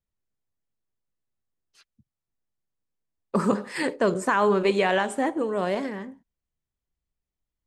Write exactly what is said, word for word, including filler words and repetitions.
Ủa, tuần sau mà bây giờ lo sếp luôn rồi á hả?